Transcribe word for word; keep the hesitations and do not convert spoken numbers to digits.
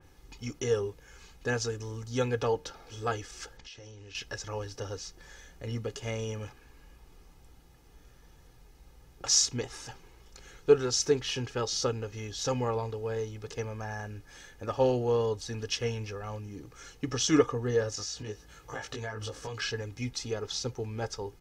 you ill, then as a young adult, life changed as it always does, and you became a smith. Though the distinction fell sudden of you, somewhere along the way you became a man, and the whole world seemed to change around you. You pursued a career as a smith, crafting items of function and beauty out of simple metal.